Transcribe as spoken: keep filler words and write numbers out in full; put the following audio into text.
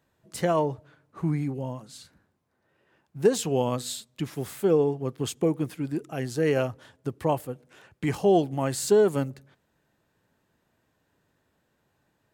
tell who he was. This was to fulfill what was spoken through the Isaiah the prophet. Behold, my servant